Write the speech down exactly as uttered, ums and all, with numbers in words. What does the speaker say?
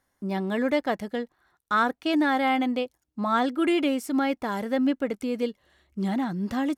ഞങ്ങളുടെ കഥകൾ ആർ.കെ. നാരായണൻറെ മാൽഗുഡി ഡേയ്സുമായി താരതമ്യപ്പെടുത്തിയതിൽ ഞാൻ അന്ധാളിച്ചു.